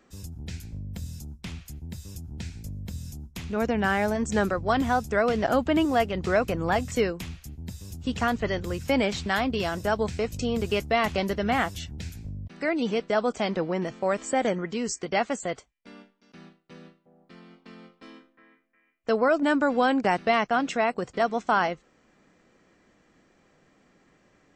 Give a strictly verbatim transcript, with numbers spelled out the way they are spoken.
Northern Ireland's number one held throw in the opening leg and broke in leg two. He confidently finished ninety on double fifteen to get back into the match. Gurney hit double ten to win the fourth set and reduce the deficit. The world number one got back on track with double five.